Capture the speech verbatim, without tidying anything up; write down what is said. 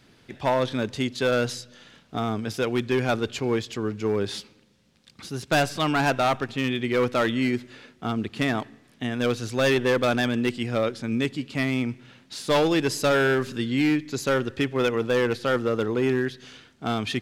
Paul is going to teach us um, is that we do have the choice to rejoice. So this past summer, I had the opportunity to go with our youth um, to camp, and there was this lady there by the name of Nikki Hucks, and Nikki came solely to serve the youth, to serve the people that were there, to serve the other leaders. Um, she